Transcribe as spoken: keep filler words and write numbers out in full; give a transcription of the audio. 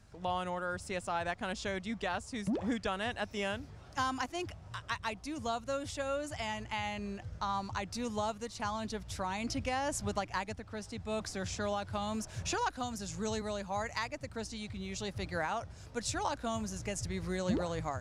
Law and Order, C S I, that kind of show. Do you guess who's who done it at the end? Um, I think I, I do love those shows, and and um, I do love the challenge of trying to guess with like Agatha Christie books or Sherlock Holmes. Sherlock Holmes is really, really hard. Agatha Christie you can usually figure out, but Sherlock Holmes is, gets to be really, really hard.